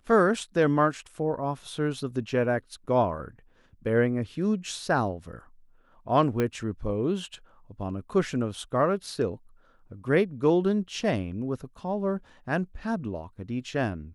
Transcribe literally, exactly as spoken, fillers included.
First, there marched four officers of the Jedak's guard, bearing a huge salver, on which reposed, upon a cushion of scarlet silk, a great golden chain with a collar and padlock at each end.